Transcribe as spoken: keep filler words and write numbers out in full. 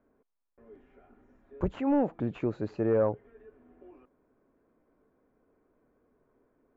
почему включился сериал